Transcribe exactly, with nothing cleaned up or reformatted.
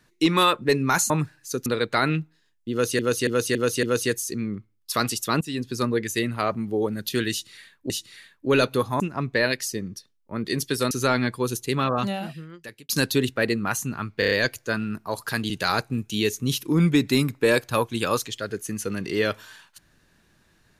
immer, wenn Massen sozusagen dann, wie wir es jetzt, was jetzt, was jetzt, was jetzt, was jetzt im zwanzig zwanzig insbesondere gesehen haben, wo natürlich Urlaub durch am Berg sind und insbesondere sozusagen ein großes Thema war, ja. Da gibt es natürlich bei den Massen am Berg dann auch Kandidaten, die jetzt nicht unbedingt bergtauglich ausgestattet sind, sondern eher